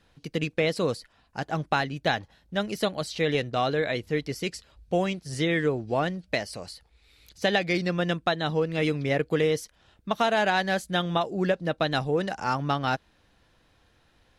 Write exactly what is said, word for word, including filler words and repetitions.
three pesos at ang palitan ng isang Australian dollar ay thirty-six point zero one pesos. Sa lagay naman ng panahon ngayong Miyerkules, makararanas ng maulap na panahon ang mga